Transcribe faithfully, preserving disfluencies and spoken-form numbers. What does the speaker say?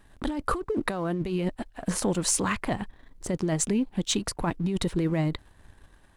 But I couldn't go and be a, a sort of slacker," said Leslie, her cheeks quite beautifully red.